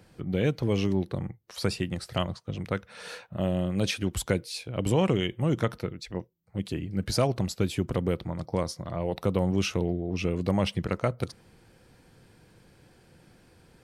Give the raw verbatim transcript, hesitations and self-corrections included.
до этого жил там в соседних странах, скажем так, начали выпускать обзоры, ну и как-то типа окей, написал там статью про Бэтмена, классно, а вот когда он вышел уже в домашний прокат, так